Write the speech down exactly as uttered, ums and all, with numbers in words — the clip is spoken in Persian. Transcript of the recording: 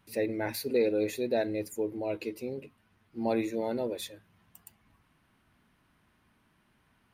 بهترین محصول ارائه شده در نتورک مارکتینگ ماریجوانا باشه.